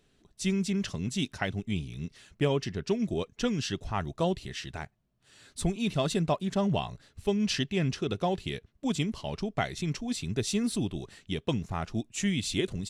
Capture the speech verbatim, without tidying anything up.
京津城际开通运营，标志着中国正式跨入高铁时代。从一条线到一张网，风驰电掣的高铁不仅跑出百姓出行的新速度，也迸发出区域协同